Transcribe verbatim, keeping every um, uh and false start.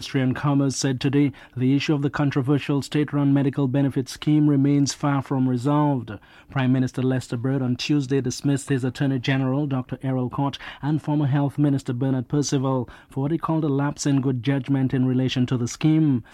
Industry and Commerce said today the issue of the controversial state-run medical benefit scheme remains far from resolved. Prime Minister Lester Bird on Tuesday dismissed his Attorney General, Doctor Errol Court, and former Health Minister Bernard Percival for what he called a lapse in good judgment in relation to the scheme.